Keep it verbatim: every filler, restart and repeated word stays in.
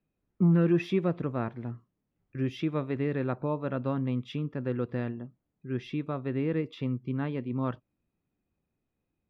Non riusciva a trovarla. Riusciva a vedere la povera donna incinta dell'hotel. Riusciva a vedere centinaia di morti.